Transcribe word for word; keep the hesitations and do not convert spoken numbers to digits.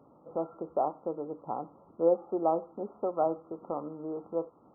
was gesagt hat oder getan. Wer ist vielleicht nicht so weit gekommen, wie es wird